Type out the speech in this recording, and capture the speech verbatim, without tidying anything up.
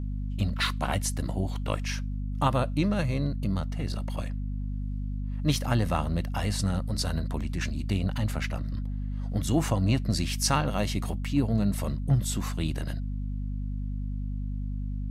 in gespreiztem Hochdeutsch, aber immerhin im Malteserbräu. Nicht alle waren mit Eisner und seinen politischen Ideen einverstanden, und so formierten sich zahlreiche Gruppierungen von Unzufriedenen.